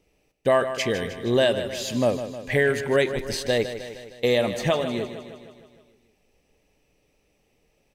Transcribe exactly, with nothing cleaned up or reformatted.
Dark cherry, leather, smoke, pairs great with the steak. And I'm telling you,